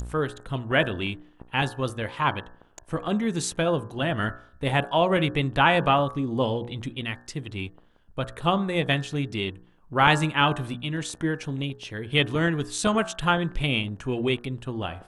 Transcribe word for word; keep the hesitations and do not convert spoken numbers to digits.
first come readily, as was their habit, for under the spell of glamour they had already been diabolically lulled into inactivity, but come they eventually did, rising out of the inner spiritual nature he had learned with so much time and pain to awaken to life.